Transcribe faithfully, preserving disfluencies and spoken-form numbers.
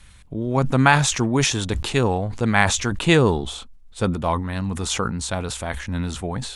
"What the master wishes to kill, the master kills," said the dog man with a certain satisfaction in his voice.